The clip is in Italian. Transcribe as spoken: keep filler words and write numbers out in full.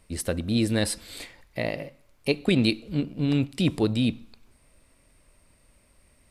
vista di business, eh, e quindi un, un tipo di